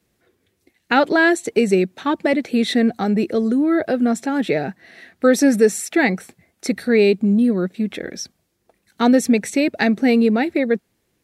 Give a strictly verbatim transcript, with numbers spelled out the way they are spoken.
Outlast is a pop meditation on the allure of nostalgia versus the strength to create newer futures. On this mixtape, I'm playing you my favorite